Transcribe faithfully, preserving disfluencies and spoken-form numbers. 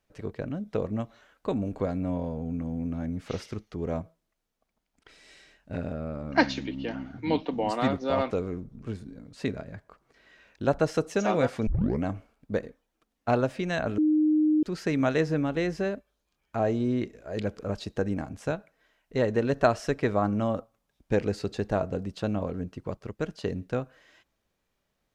che hanno intorno, comunque hanno un, una infrastruttura uh, ah, ci picchia, molto buona. Sì, dai, ecco. La tassazione come funziona? Beh, alla fine all... tu sei malese malese, hai, hai la, la cittadinanza e hai delle tasse che vanno per le società dal diciannove al ventiquattro per cento